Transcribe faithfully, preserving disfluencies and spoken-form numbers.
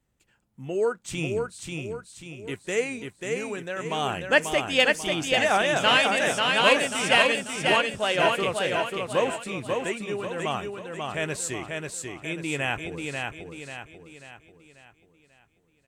More teams, more teams, more teams. If they, if they knew in their mind, let's take the N F C East. Yeah, yeah. Nine and nine and seven, one playoff. Most teams, if they knew in their mind, Tennessee, Tennessee, Indianapolis, Indianapolis, Indianapolis.